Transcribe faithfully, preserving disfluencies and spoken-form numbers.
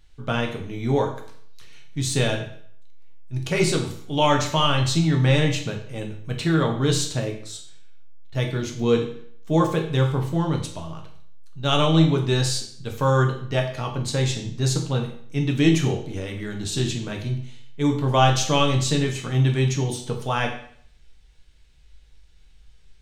Bank of New York, who said, in the case of large fines, senior management and material risk takes, takers would forfeit their performance bond. Not only would this deferred debt compensation discipline individual behavior and decision making, it would provide strong incentives for individuals to flag